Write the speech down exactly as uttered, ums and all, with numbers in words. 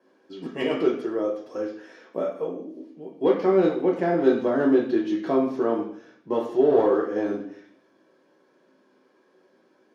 rampant throughout the place. What, what kind of what kind of environment did you come from before, and